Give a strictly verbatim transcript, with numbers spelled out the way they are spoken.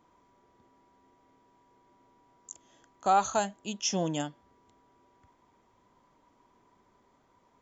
каха и чуня